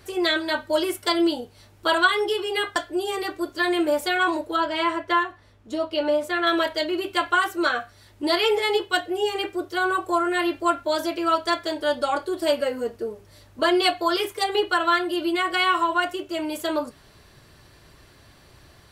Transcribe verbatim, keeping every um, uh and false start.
નામના પોલીસ કર્મી પરવાનગી વિના પત્ની અને પુત્રને મહેસાણા મૂકવા ગયા હતા। જો કે મહેસાણામાં તબીબી તપાસમાં નરેન્દ્રની પત્ની અને પુત્રનો કોરોના રિપોર્ટ પોઝિટિવ આવતા તંત્ર દોડતું થઈ ગયું હતું। બંને પોલીસ કર્મી પરવાનગી વિના ગયા હોવાથી તેમની સમક્ષ